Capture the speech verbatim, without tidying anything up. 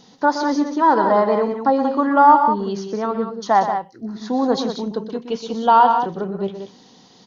Prossima settimana dovrei avere un paio di colloqui, speriamo che, cioè, su uno ci punto più che sull'altro, proprio per